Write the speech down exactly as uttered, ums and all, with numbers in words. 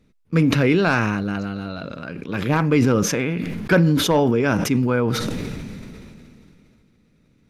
Mình thấy là là là là là, là Gam bây giờ sẽ cân so với cả Team Wales.